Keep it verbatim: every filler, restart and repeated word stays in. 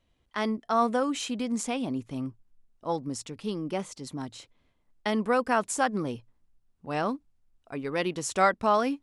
And although she didn't say anything, old Mister King guessed as much, and broke out suddenly, "Well, are you ready to start, Polly?"